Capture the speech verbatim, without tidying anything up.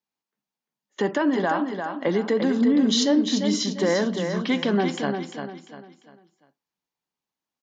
Cette année-là, elle était devenue une chaîne publicitaire du bouquet CanalSat.